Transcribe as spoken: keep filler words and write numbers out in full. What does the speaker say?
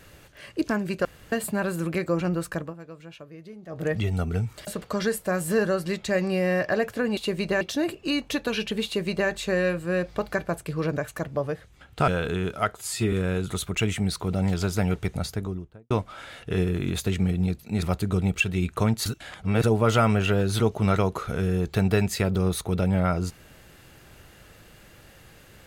I pan Witold Besnar z drugiego Urzędu Skarbowego w Rzeszowie. Dzień dobry. Dzień dobry. Osób korzysta z rozliczeń elektronicznie widocznych i czy to rzeczywiście widać w podkarpackich urzędach skarbowych? Tak, akcję rozpoczęliśmy składanie zeznań od piętnastego lutego. Jesteśmy nie, nie dwa tygodnie przed jej końcem. My zauważamy, że z roku na rok tendencja do składania